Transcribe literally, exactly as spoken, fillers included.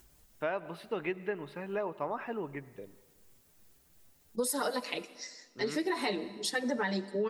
فبسيطة جدا وسهلة وطعمها حلو جدا. بص هقول لك حاجه، مم. الفكره حلوه مش هكدب عليك، و...